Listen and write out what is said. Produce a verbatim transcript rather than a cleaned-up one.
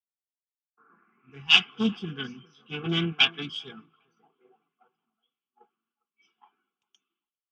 They had two children, Stephen and Patricia.